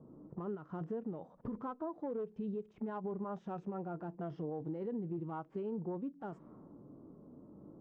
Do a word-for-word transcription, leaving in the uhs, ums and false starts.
Ման նախաձեռնող Թուրքական խորհրդի և Չմիավորման շարժման գագաթնաժողովները նվիրված էին կովիդ տասնինը